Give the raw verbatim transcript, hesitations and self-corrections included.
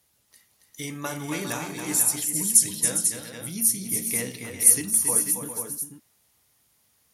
Emanuela ist sich unsicher, wie sie ihr Geld am sinnvollsten